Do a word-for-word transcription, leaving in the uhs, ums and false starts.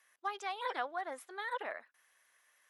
Why, Diana, what is the matter?